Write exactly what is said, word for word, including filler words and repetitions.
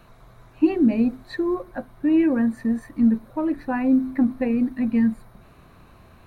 He made two appearances in the qualifying campaign against